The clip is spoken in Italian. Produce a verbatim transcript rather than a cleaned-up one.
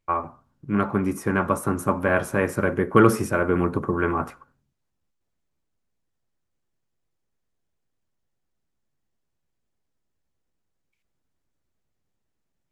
una condizione abbastanza avversa e sarebbe, quello sì sarebbe molto problematico.